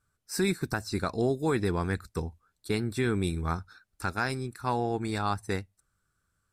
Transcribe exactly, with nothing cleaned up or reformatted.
水夫たちが大声でわめくと、原住民は互いに顔を見合わせ、